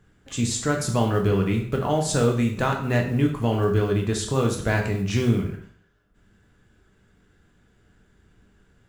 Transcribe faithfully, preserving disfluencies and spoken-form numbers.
Struts vulnerability, but also the dot net nuke vulnerability disclosed back in June.